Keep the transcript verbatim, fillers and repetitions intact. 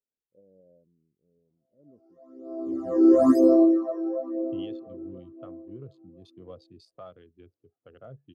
И если вы там выросли, если у вас есть старые детские фотографии,